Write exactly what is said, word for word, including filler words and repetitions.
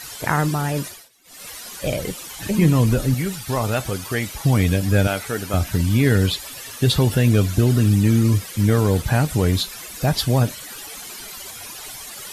our minds is. You know, the, you've brought up a great point that I've heard about for years. This whole thing of building new neural pathways, that's what